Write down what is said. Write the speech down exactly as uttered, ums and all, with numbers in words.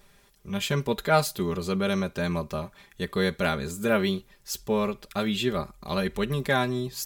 V našem podcastu rozebereme témata, jako je právě zdraví, sport a výživa, ale i podnikání,